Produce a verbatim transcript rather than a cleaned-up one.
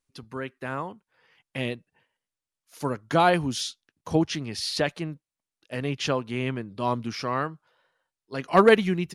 to break down. And for a guy who's coaching his second N H L game in Dom Ducharme, like already you need